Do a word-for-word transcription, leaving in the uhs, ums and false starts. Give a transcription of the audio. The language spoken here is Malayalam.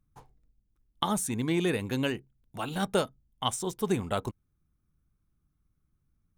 ആ സിനിമയിലെ രംഗങ്ങൾ വല്ലാത്ത അസ്വസ്ഥതയുണ്ടാക്കുന്നു.